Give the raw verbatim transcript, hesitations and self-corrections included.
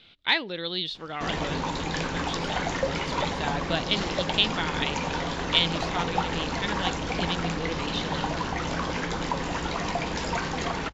I literally just forgot where I was. Sad. But and he came by and he was talking to me, kind of like giving me motivation.